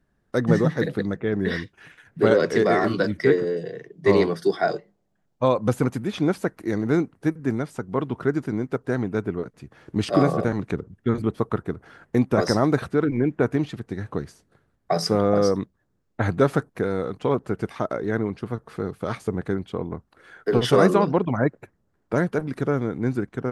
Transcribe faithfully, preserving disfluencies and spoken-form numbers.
اجمد واحد في المكان يعني. دلوقتي بقى عندك فالفكره آه، الدنيا اه مفتوحة قوي. اه بس ما تديش لنفسك، يعني لازم تدي لنفسك برضو كريدت ان انت بتعمل ده دلوقتي. مش كل الناس اه، بتعمل كده، مش كل الناس بتفكر كده. انت كان حصل عندك اختيار ان انت تمشي في اتجاه كويس. حصل حصل. فاهدافك آه، ان شاء الله تتحقق يعني، ونشوفك في, في احسن مكان ان شاء الله. ان بس انا شاء عايز اقعد الله. برضو معاك. تعالى نتقابل كده، ننزل كده